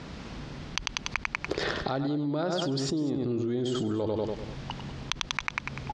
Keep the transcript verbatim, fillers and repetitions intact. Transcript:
Ali mas susi nzue sulo.